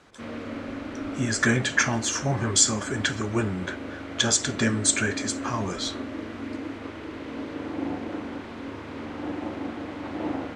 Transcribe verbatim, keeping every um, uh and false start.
He is going to transform himself into the wind just to demonstrate his powers.